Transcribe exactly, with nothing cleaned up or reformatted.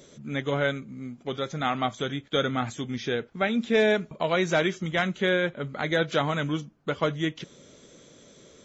نگاه قدرت نرم افزاری داره محسوب میشه. و اینکه آقای ظریف میگن که اگر جهان امروز بخواد یک